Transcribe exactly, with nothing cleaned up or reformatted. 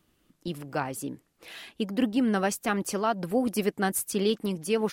и в Газе. И к другим новостям: тела двух девятнадцатилетних девушек